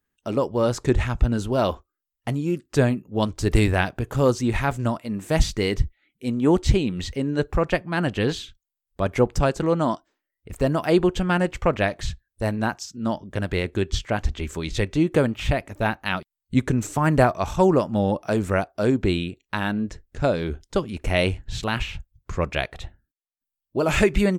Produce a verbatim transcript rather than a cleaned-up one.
a lot worse could happen as well. And you don't want to do that because you have not invested in your teams, in the project managers, by job title or not. If they're not able to manage projects, then that's not going to be a good strategy for you. So do go and check that out. You can find out a whole lot more over at obandco.uk slash project. Well, I hope you